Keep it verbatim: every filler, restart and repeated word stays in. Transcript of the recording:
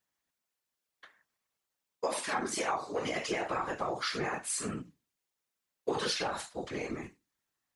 Oft haben sie auch unerklärbare Bauchschmerzen oder Schlafprobleme.